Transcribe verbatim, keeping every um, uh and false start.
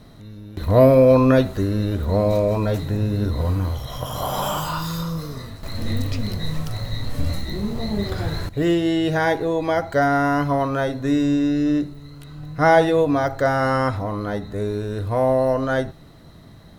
Hòn này từ hòn này từ hòn hi hai ô ma ca hòn này từ hai ô ma ca hòn này từ hòn này